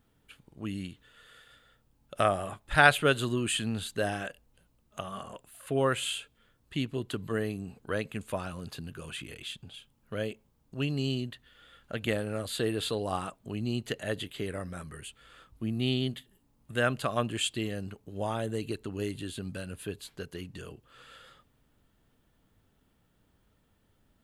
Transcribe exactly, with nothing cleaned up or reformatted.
we uh, pass resolutions that uh, force people to bring rank and file into negotiations, right? We need, again, and I'll say this a lot, we need to educate our members. We need them to understand why they get the wages and benefits that they do.